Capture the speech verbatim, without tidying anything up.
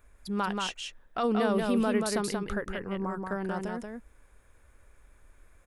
much. much. Oh no, oh, no he, muttered he muttered some, some impertinent remark, remark or another. another.